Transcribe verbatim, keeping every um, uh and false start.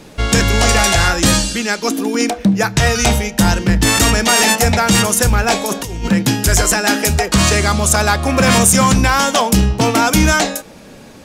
destruir a nadie, vine a construir y a edificarme. No me malentiendan, no se malacostumbren. Gracias a la gente llegamos a la cumbre, emocionado por la vida.